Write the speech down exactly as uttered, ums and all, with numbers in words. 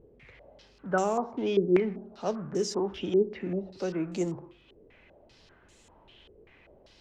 Da Sniger hadde så fint hus på ryggen.